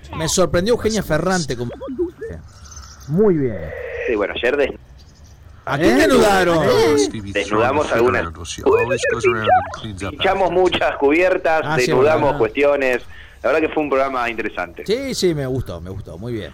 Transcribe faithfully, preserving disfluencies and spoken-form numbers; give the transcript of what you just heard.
Me sorprendió Eugenia Ferrante. Como... Muy bien. Sí, bueno, ayer des... ¿A quién desnudaron? Desnudamos algunas. Echamos muchas cubiertas, ah, desnudamos sí, cuestiones. La verdad que fue un programa interesante. Sí, sí, me gustó, me gustó, muy bien.